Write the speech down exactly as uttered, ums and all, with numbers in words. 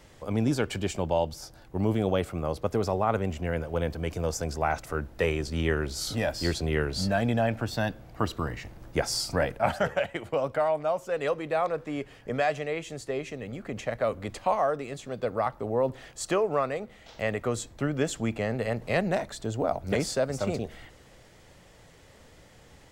I mean, these are traditional bulbs. We're moving away from those, but there was a lot of engineering that went into making those things last for days, years, yes. years and years. ninety-nine percent perspiration. Yes. Right. All right. Well, Carl Nelson, he'll be down at the Imagination Station, and you can check out Guitar, the instrument that rocked the world, still running, and it goes through this weekend and, and next as well, yes. May seventeenth. seventeenth.